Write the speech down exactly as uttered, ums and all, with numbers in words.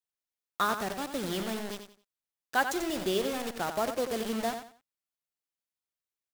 ఆ తర్వాత ఏమైంది? కత్రుల్ని దేవయాని కాపాడుకోగలిగిందా?